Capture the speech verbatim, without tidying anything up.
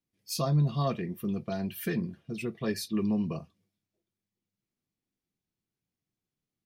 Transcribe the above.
Simon Harding from the band Finn has replaced Lumumba.